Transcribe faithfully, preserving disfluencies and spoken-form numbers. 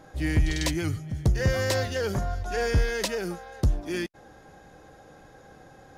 Yeah, yeah, yeah, yeah, yeah, yeah, yeah.